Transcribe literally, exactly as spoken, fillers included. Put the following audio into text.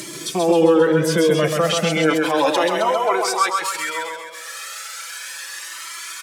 forward into my freshman year of college. I know what it's like to feel